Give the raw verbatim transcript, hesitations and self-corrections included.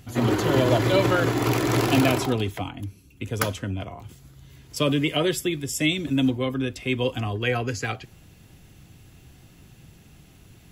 Some material left over, and that's really fine because I'll trim that off. So I'll do the other sleeve the same, and then we'll go over to the table and I'll lay all this out